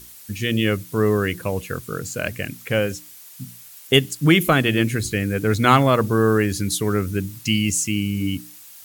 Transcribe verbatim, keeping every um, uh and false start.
Virginia brewery culture for a second, because it's we find it interesting that there's not a lot of breweries in sort of the D C